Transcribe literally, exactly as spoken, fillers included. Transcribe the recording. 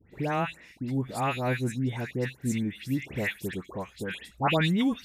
Klar, die U S A-Reise, die hat ja ziemlich viel Kräfte gekostet. Aber News